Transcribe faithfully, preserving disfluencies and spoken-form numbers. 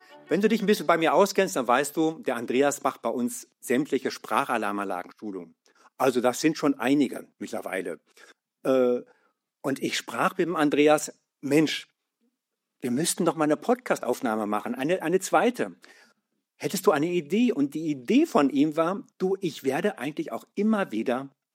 Wenn du dich ein bisschen bei mir auskennst, dann weißt du, der Andreas macht bei uns sämtliche Sprachalarmanlagen-Schulungen. Also das sind schon einige mittlerweile. Und ich sprach mit dem Andreas, Mensch, wir müssten doch mal eine Podcast-Aufnahme machen, eine, eine zweite. Hättest du eine Idee? Und die Idee von ihm war, du, ich werde eigentlich auch immer wieder